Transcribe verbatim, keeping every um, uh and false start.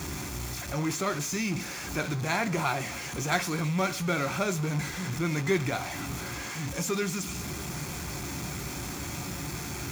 And we start to see that the bad guy is actually a much better husband than the good guy. And so there's this